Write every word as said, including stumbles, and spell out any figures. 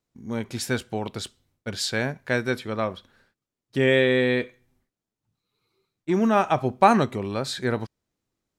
με κλειστές πόρτες περσέ, κάτι τέτοιο, κατάλαβες. Και ήμουνα από πάνω κιόλας, η